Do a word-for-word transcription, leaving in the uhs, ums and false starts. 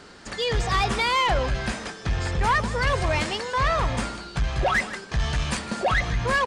Excuse, I know! Start programming mode! Pro